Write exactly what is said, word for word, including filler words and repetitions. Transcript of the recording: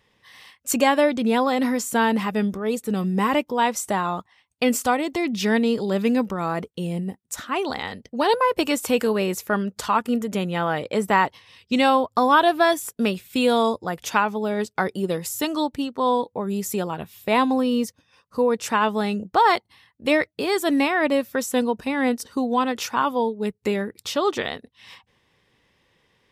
Together, Daniela and her son have embraced a nomadic lifestyle and started their journey living abroad in Thailand. One of my biggest takeaways from talking to Daniela is that, you know, a lot of us may feel like travelers are either single people or you see a lot of families who are traveling, but there is a narrative for single parents who want to travel with their children.